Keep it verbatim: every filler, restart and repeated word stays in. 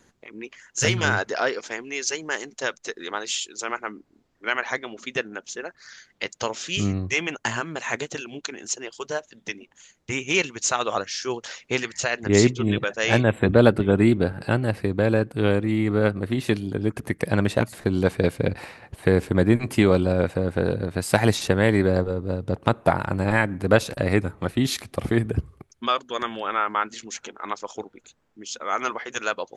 فاهمني؟ زي ايوه ما ايوه. دي- أي- فاهمني، زي ما انت بت... معلش، زي ما احنا بنعمل حاجه مفيده لنفسنا، الترفيه امم. دي من اهم الحاجات اللي ممكن الانسان ياخدها في الدنيا. دي هي اللي بتساعده على الشغل، هي اللي بتساعد يا نفسيته انه ابني يبقى فايق. انا في بلد غريبه، انا في بلد غريبه مفيش ال- اللي انت بتك... انا مش عارف في ال... في في في, في مدينتي ولا في, في, في الساحل الشمالي ب... ب... ب... بتمتع، انا قاعد بشقى هنا مفيش الترفيه ده. برضه انا م... انا ما عنديش مشكله، انا فخور بيك، مش انا الوحيد اللي هبقى